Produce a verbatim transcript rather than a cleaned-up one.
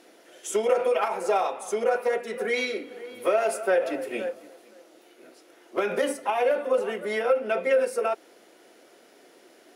Surah Al-Ahzab, Surah thirty-three, verse thirty-three. When this ayat was revealed, Nabi alayhi salam